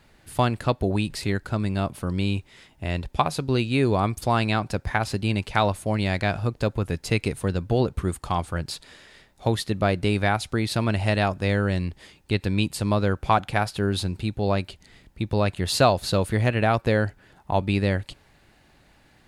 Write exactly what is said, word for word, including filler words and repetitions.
Fun couple weeks here coming up for me and possibly you. I'm flying out to Pasadena, California. I got hooked up with a ticket for the Bulletproof Conference hosted by Dave Asprey, so I'm going to head out there and get to meet some other podcasters and people like people like yourself. So if you're headed out there, I'll be there.